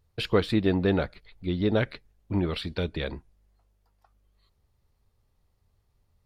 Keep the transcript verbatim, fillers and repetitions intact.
Oinezkoak ziren denak, gehienak unibertsitatean.